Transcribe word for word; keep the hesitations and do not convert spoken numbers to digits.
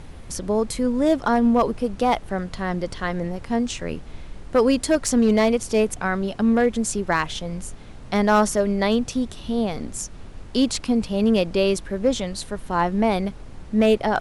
possible to live on what we could get from time to time in the country, but we took some United States Army emergency rations and also ninety cans, each containing a day's provisions for five men, made up